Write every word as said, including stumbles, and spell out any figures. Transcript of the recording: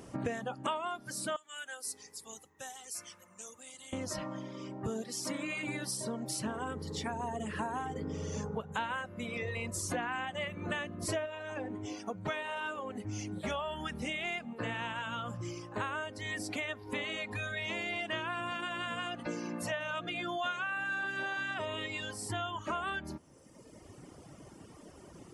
Better off for someone else, it's for the best, I know it is. But I see you sometimes to try to hide what I feel inside, and I turn around, you're with him now. I just can't figure it out. Tell me why you're so hard to